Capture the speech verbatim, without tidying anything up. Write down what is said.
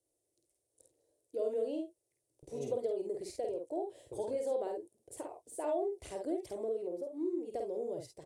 여명이 부주방장으로 있는 그 식당이었고 거기에서 만, 사, 싸온 닭을 장만옥이 보면서 음, 이 닭 너무 맛있다.